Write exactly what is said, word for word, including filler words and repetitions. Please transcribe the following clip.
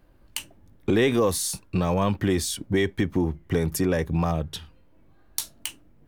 Lagos na one place wey people plenty like mad.